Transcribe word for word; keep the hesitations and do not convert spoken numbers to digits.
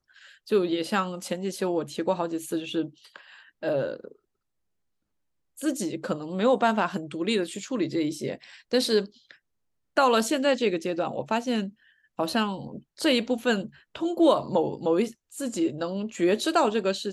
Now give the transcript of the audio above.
就也像前几期我提过好几次，就是呃自己可能没有办法很独立的去处理这一些，但是到了现在这个阶段，我发现好像这一部分通过某某一自己能觉知到这个事